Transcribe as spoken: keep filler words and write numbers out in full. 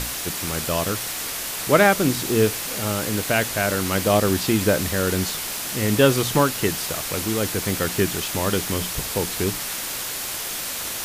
it to my daughter. What happens if, uh, in the fact pattern, my daughter receives that inheritance and does the smart kid stuff? Like we like to think our kids are smart, as most folks do.